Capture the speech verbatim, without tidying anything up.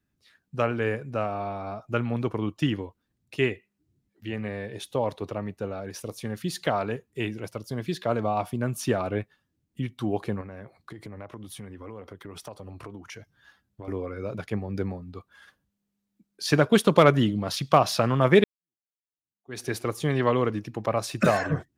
dalle, da, dal mondo produttivo, che viene estorto tramite la estrazione fiscale, e l'estrazione fiscale va a finanziare il tuo che non è, che non è produzione di valore, perché lo Stato non produce valore da, da che mondo è mondo. Se da questo paradigma si passa a non avere queste estrazioni di valore di tipo parassitario